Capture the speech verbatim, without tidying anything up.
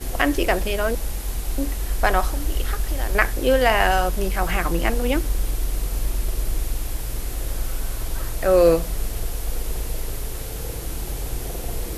ăn chị cảm thấy nó và nó không bị hắc hay là nặng như là mì hảo hảo mình ăn đâu nhá. Ừ